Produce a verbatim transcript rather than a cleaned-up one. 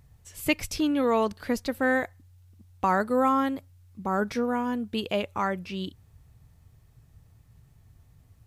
sixteen-year-old Christopher Bargeron, Bargeron, B A R G